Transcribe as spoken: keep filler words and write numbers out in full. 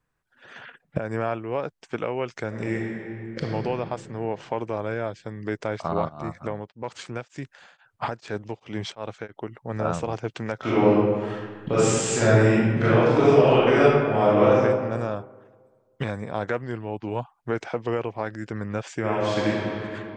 يعني مع الوقت في الأول كان إيه، الموضوع ده حاسس إن هو فرض عليا عشان بقيت عايش اه لوحدي. اه لو اه ما طبختش لنفسي محدش هيطبخ لي، مش هعرف آكل، وأنا صراحة فاهمك. تعبت من الأكل بره. بس يعني جربت كذا مرة كده، ومع الوقت لقيت إن أنا يعني عجبني الموضوع، بقيت أحب أجرب حاجة جديدة من نفسي، معرفش ليه.